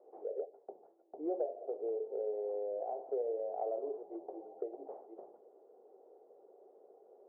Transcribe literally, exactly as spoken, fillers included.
Io penso che eh, anche alla luce degli impedimenti